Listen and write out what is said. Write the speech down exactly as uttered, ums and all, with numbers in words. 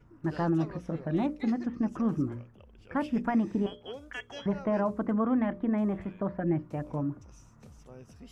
να κάνουμε Χριστός Ανέστη με τους νεκρούς μας. Κάτι πάνε Κυριακή, Δευτέρα, όποτε μπορούν, αρκεί να είναι Χριστός Ανέστη ακόμα.